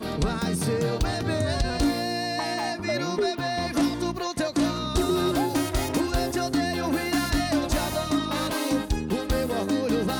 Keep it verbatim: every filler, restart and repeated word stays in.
Vai ser o bebê, vira o bebê e volto pro teu colo. O eu te odeio, vira eu te adoro. O meu orgulho vai